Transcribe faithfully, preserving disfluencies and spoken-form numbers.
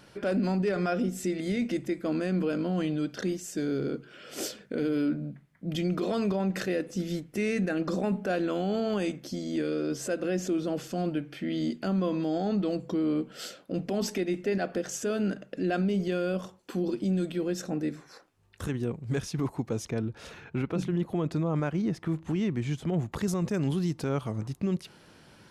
Pas demandé à Marie Cellier, qui était quand même vraiment une autrice euh, euh, d'une grande, grande créativité, d'un grand talent et qui euh, s'adresse aux enfants depuis un moment. Donc, euh, on pense qu'elle était la personne la meilleure pour inaugurer ce rendez-vous. Très bien, merci beaucoup Pascal. Je passe le micro maintenant à Marie. Est-ce que vous pourriez eh justement vous présenter à nos auditeurs ? Dites-nous un petit